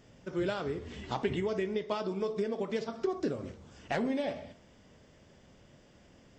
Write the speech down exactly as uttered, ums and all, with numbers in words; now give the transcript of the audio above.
වෙලාවේ අපි කිව්වා දෙන්න එපා දුන්නොත් එහෙම කොටිය ශක්තිමත් වෙනවා කියලා. ඇහුවේ නෑ.